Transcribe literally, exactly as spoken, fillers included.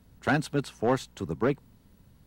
Transmits force to the brake